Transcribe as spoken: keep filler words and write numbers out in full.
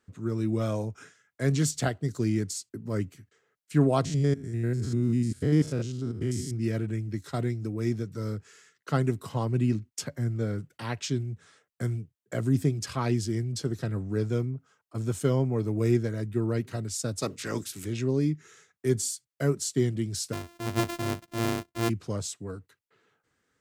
really well. And just technically, it's like, if you're watching it in your movies, the, the editing, the cutting, the way that the kind of comedy t- and the action and everything ties into the kind of rhythm of the film, or the way that Edgar Wright kind of sets up jokes visually, it's outstanding stuff. A plus work.